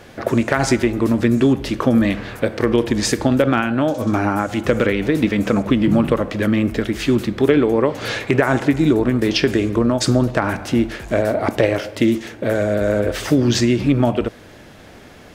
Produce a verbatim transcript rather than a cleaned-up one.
In alcuni casi vengono venduti come eh, prodotti di seconda mano, ma a vita breve, diventano quindi molto rapidamente rifiuti pure loro, ed altri di loro invece vengono smontati, eh, aperti, eh, fusi in modo da